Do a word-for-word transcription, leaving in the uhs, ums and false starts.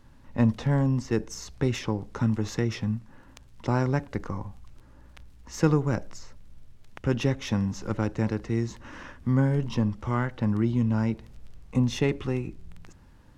and turns its spatial conversation dialectical. Silhouettes, projections of identities, merge and part and reunite in shapely